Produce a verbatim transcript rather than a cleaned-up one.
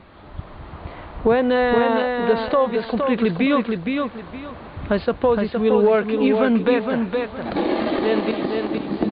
When, uh, when uh, the stove is completely built, built, I suppose I it suppose will work, it will even, work better even better than this.